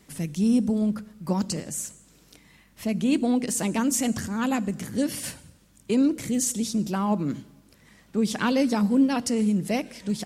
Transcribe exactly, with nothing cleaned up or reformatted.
Vergebung Gottes. Vergebung ist ein ganz zentraler Begriff im christlichen Glauben. Durch alle Jahrhunderte hinweg, durch